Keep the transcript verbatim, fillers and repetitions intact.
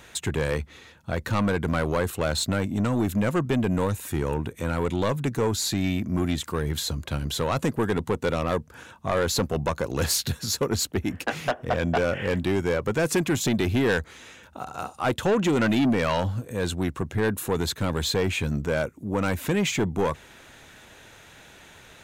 Yesterday, I commented to my wife last night, you know, we've never been to Northfield, and I would love to go see Moody's grave sometime. So I think we're going to put that on our our simple bucket list, so to speak, and uh, and do that. But that's interesting to hear. Uh, I told you in an email as we prepared for this conversation that when I finished your book,